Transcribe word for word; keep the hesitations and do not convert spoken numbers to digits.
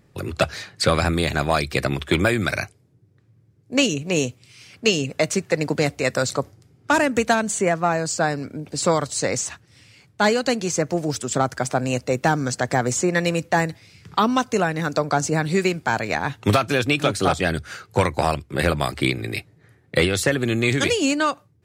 Mutta se on vähän miehenä vaikeaa, mutta kyllä mä ymmärrän. Niin, niin. Niin, että sitten niin kuin miettii, että olisiko parempi tanssia vai jossain shortseissa. Tai jotenkin se puvustus ratkaista niin, ettei tämmöistä kävisi. Siinä nimittäin ammattilainenhan ton kanssa ihan hyvin pärjää. Mutta ajattelin, jos Niklaksella olisi jäänyt korkohelmaan kiinni, niin ei olisi selvinnyt niin hyvin. No niin, no